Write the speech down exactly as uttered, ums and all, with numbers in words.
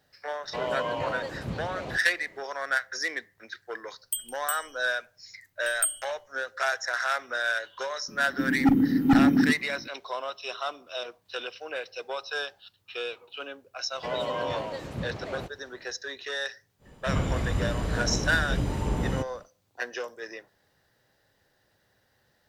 ما صحبت میکنه. ما خیلی بحران عظیمی داریم تو پلخت. ما هم آب قطع، هم گاز نداریم، هم خیلی از امکاناتی، هم تلفن ارتباط که بتونیم اصلا خودمون ارتباط بدیم به کسایی که برامون نگران هستن اینو انجام بدیم.